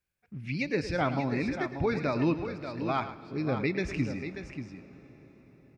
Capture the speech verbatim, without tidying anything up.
Vinha descer a mão neles depois da luta, lá, coisa bem esquisita.